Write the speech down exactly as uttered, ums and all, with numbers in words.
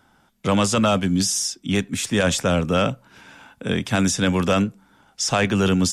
Ramazan abimiz yetmişli yaşlarda, kendisine buradan saygılarımız,